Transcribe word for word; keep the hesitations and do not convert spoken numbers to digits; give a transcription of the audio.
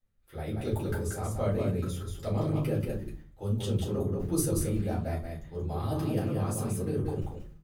ஃப்ளைட்டில் கொடுக்குற சாப்பாடு எனக்கு சுத்தமாக பிடிக்காது. கொஞ்சம் கூட உப்பு சப்பு இல்லாமல் ஒரு மாதிரியான வாசனையோடு இருக்கும்.